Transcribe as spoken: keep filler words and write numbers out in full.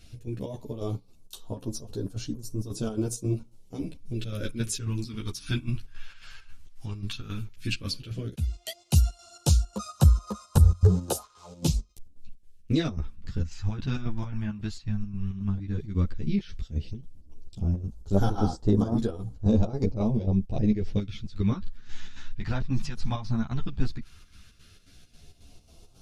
punkt org oder haut uns auf den verschiedensten sozialen Netzen an. Unter at netztheologen sind wir da zu finden. Und äh, viel Spaß mit der Folge. Ja, Chris, heute wollen wir ein bisschen mal wieder über K I sprechen. Ein klassisches ah, Thema. Wieder. Ja, genau. Wir haben einige Folgen schon so gemacht. Wir greifen uns jetzt mal aus einer anderen Perspektive